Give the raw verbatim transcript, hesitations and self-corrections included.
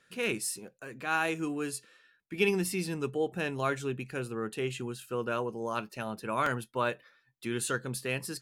case. A guy who was beginning of the season in the bullpen largely because the rotation was filled out with a lot of talented arms, but due to circumstances